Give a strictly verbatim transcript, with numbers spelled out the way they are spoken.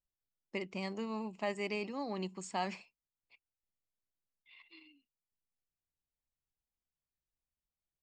Pretendo fazer ele um único, sabe?